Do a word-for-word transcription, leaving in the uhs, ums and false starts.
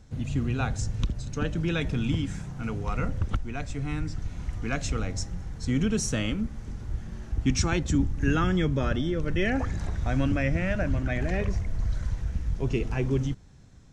if you relax. So try to be like a leaf underwater. Relax your hands, relax your legs. So you do the same. You try to line your body over there. I'm on my hand, I'm on my legs. Okay, I go deep.